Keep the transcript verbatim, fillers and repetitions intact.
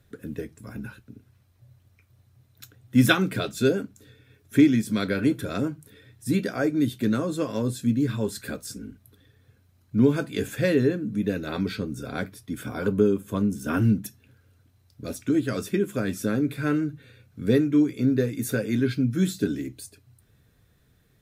entdeckt Weihnachten. Die Sandkatze, Felis margarita, sieht eigentlich genauso aus wie die Hauskatzen. Nur hat ihr Fell, wie der Name schon sagt, die Farbe von Sand, was durchaus hilfreich sein kann, wenn du in der israelischen Wüste lebst.